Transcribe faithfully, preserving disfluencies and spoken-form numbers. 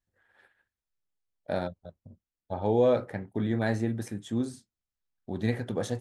آه، فهو كان كل يوم عايز يلبس الشوز، والدنيا كانت تبقى